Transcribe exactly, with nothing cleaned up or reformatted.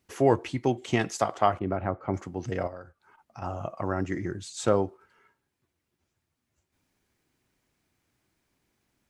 Four, people can't stop talking about how comfortable they are uh, around your ears. So